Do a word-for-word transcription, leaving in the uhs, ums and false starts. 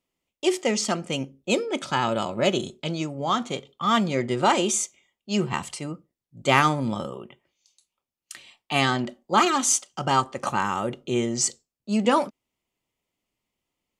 If there's something in the cloud already and you want it on your device, you have to download. And last about the cloud is you don't